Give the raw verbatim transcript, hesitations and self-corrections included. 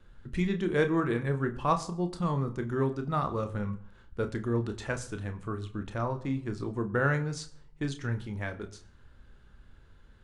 repeated to Edward in every possible tone that the girl did not love him, that the girl detested him for his brutality, his overbearingness, his drinking habits.